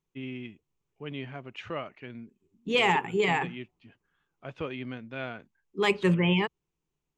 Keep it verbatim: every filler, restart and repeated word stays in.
the when you have a truck and yeah, yeah. You, I thought you meant that. Like so, the van?